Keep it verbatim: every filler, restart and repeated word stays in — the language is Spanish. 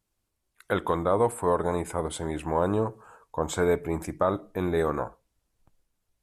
El condado fue organizado ese mismo año con sede principal en Leona.